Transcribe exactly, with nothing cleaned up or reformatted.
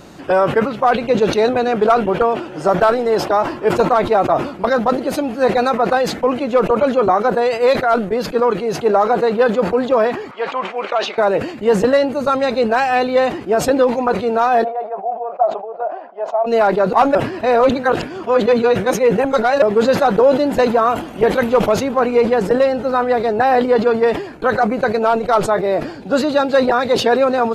Peoples party के जो chairman है बिलाल भुट्टो जरदारी ने इसका इफ्तिताह किया था। मगर बदकिस्मती से कहना पड़ता है इस पुल की जो टोटल जो लागत है एक अरब बीस करोड़ की इसकी लागत है। यह जो पुल जो है ये टूट फूट का शिकार है। ये जिले इंतजामिया की नाअहली है या सिंध हुकूमत की नाअहली है, ये मुंह बोलता सबूत ये सामने आ गया। गुज़िश्ता दो दिन से यहाँ ये ट्रक जो फंसी पड़ी है, ये जिले इंतजामिया के नाअहली है जो ये ट्रक अभी तक ना निकाल सके हैं। दूसरी जानब से यहाँ के शहरियों ने